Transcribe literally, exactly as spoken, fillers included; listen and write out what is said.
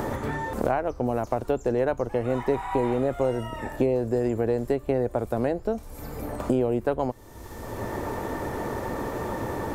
Claro, como la parte hotelera, porque hay gente que viene por, que de diferentes que departamentos y ahorita como